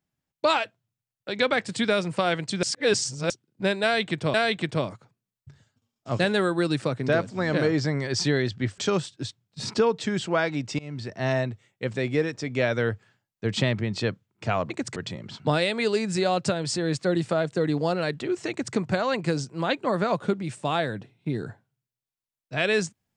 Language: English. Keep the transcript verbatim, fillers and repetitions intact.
But I go back to two thousand five and two thousand six. Then now you could talk. Now you could talk. Okay. Then they were really fucking definitely good. amazing yeah. series. Still, still two swaggy teams, and if they get it together, they're championship caliber for teams. Miami leads the all-time series thirty-five thirty-one, and I do think it's compelling because Mike Norvell could be fired here. That is